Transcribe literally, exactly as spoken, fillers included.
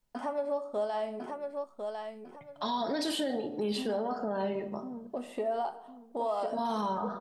他们说荷兰语，他们说荷兰语，他们说荷哦，那就是你你学了荷兰语吗？嗯，我学了，我哇，